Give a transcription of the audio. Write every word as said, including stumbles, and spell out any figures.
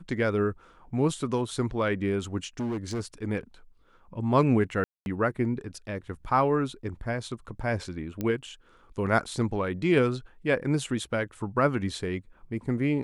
together most of those simple ideas which do exist in it, among which are to be reckoned its active powers and passive capacities, which, though not simple ideas, yet in this respect, for brevity's sake, may conveniently